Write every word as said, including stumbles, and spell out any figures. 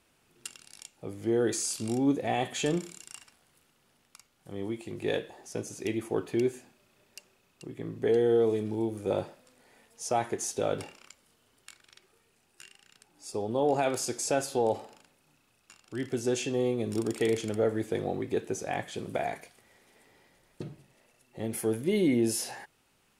a very smooth action. I mean, we can get, since it's eighty-four tooth, we can barely move the socket stud. So we'll know we'll have a successful repositioning and lubrication of everything when we get this action back. And for these,